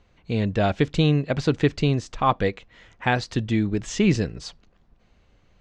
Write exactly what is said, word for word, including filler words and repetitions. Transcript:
And uh, fifteen episode fifteen's topic has to do with seasons.